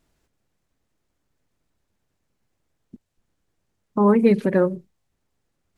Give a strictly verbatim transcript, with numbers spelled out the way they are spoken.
Oye, pero